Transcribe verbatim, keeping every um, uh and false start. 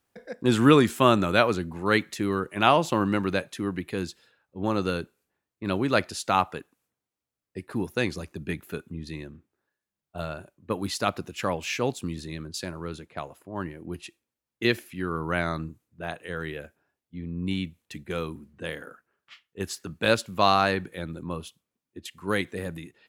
It was really fun, though. That was a great tour. And I also remember that tour because one of the, you know, we like to stop at, at cool things like the Bigfoot Museum. Uh, but we stopped at the Charles Schulz Museum in Santa Rosa, California, which if you're around that area, you need to go there. It's the best vibe and the most, it's great. They have the,